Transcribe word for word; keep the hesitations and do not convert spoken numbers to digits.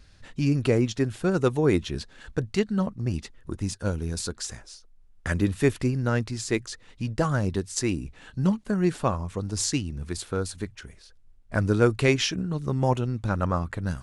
He engaged in further voyages, but did not meet with his earlier success, and in fifteen ninety-six he died at sea, not very far from the scene of his first victories, and the location of the modern Panama Canal.